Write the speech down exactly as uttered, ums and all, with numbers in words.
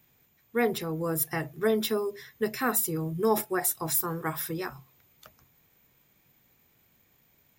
Rancho was at Rancho Nicasio northwest of San Rafael.